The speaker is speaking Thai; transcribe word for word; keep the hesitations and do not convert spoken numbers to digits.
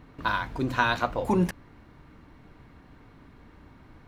อ่าคุณทาครับผมคุณ